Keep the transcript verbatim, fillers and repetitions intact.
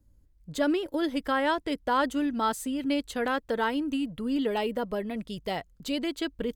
जमी उल हिकाया ते ताज उल मासीर ने छड़ा तराइन दी दूई लड़ाई दा बर्णन कीता ऐ, जेह्‌दे च